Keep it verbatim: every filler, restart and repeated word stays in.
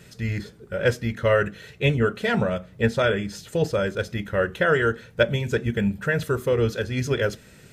S D card in your camera inside a full-size S D card carrier. That means that you can transfer photos as easily as